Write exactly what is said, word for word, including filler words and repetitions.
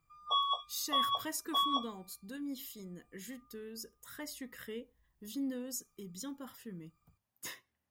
Chair presque fondante, demi-fine, juteuse, très sucrée, vineuse et bien parfumée.